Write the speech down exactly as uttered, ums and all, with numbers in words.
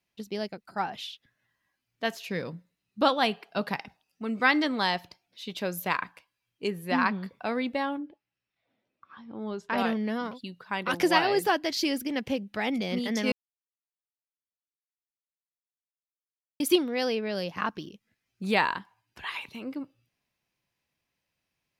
just be like a crush. That's true. But like, okay, when Brendan left, she chose Zach. Is Zach mm-hmm. a rebound? I almost thought I don't know. You kind of because I always thought that she was gonna pick Brendan, Me and then too. She seemed really, really happy. Yeah, but I think